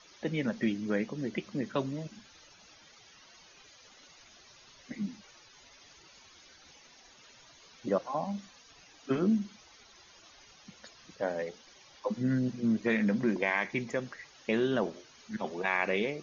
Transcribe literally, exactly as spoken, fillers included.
Tất nhiên là tùy người, có người thích có người không nhé. Gió, hướng, trời, cũng cho nên đống đùi gà kim châm cái lẩu lẩu gà đấy ấy.